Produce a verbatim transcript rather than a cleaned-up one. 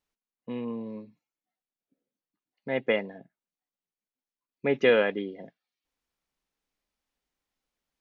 อืมไม่เป็นครับไม่เจออะดีครับ